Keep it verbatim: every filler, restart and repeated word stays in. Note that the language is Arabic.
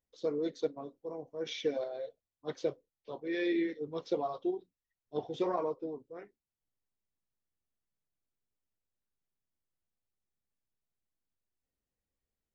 يخسر ويكسب مع الكورة ما فيهاش آه، مكسب طبيعي ومكسب على طول أو خسارة على طول، فاهم؟